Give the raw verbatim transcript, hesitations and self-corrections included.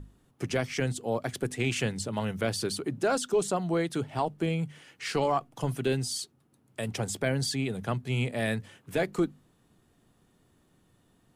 projections or expectations among investors. So it does go some way to helping shore up confidence and transparency in the company, and that could